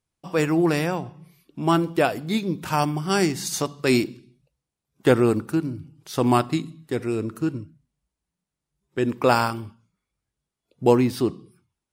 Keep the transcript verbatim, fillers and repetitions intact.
ไปรู้แล้วมันจะยิ่งทำให้สติเจริญขึ้นสมาธิเจริญขึ้นเป็นกลางบริสุทธิ์